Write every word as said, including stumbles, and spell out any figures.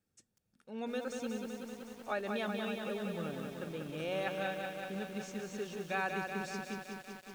Um momento assim, olha, minha mãe é humana, também erra, e não precisa ser julgada e crucificada.